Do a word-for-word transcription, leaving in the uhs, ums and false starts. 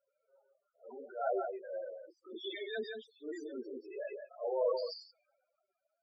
I was